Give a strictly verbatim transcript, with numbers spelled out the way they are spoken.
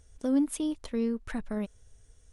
Fluency through preparation.